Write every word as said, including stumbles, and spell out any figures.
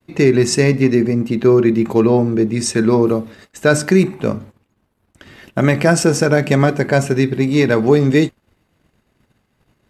le sedie dei venditori di colombe, disse loro, sta scritto, la mia casa sarà chiamata casa di preghiera, voi invece